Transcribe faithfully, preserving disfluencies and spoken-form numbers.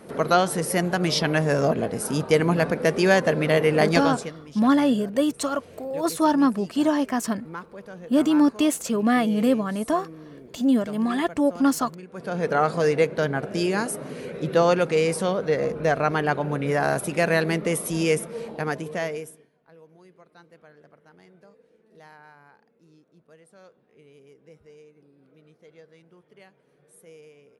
exportado sesenta millones de dólares y tenemos la expectativa de terminar el año con cien millones. मलाई हेर्दै चर्को स्वरमा भुकिरहेका छन्। यदि म त्यस छेउमा हिँडे भने त तिनीहरूले मलाई टोक्न सक्छ। mil puestos de trabajo directo en Artigas y todo lo que eso de, derrama en la comunidad. Así que realmente sí es la Amatista es algo muy importante para el departamento la, y, y por eso eh, desde el Ministerio de Industria se